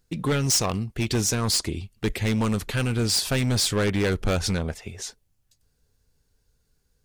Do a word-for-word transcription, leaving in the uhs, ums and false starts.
His grandson, Peter Gzowski, became one of Canada's famous radio personalities.